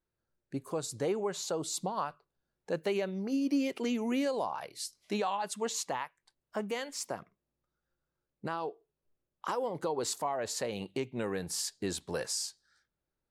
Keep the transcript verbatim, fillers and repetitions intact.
because they were so smart that they immediately realized the odds were stacked against them. Now, I won't go as far as saying ignorance is bliss,